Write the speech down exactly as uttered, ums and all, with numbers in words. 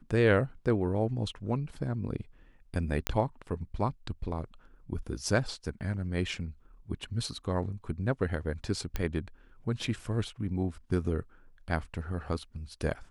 There they were almost one family, and they talked from plot to plot with a zest and animation which Missus Garland could never have anticipated when she first removed thither after her husband's death.